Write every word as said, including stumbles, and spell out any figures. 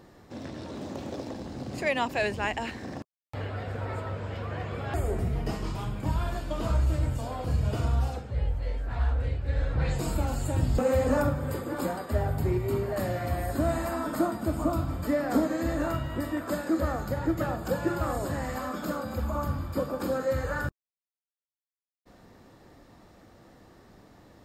Three and a half hours later.